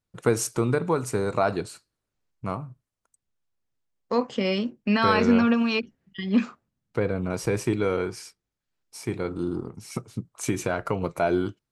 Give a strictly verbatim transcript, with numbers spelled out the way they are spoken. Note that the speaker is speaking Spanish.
Pues Thunderbolts es rayos, ¿no? Ok, no, es un Pero, nombre muy extraño. pero no sé si los, si los, si sea como tal.